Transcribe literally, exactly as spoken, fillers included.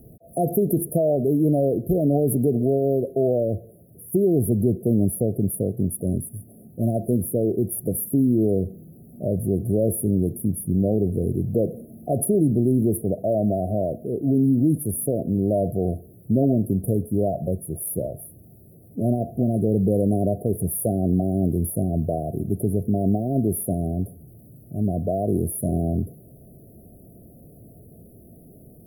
I think it's called, you know, paranoia is a good word, or fear is a good thing in certain circumstances. And I think so. It's the fear of regressing that keeps you motivated. But I truly believe this with all my heart. When you reach a certain level, no one can take you out but yourself. When I, when I go to bed at night, I take a sound mind and sound body. Because if my mind is sound and my body is sound,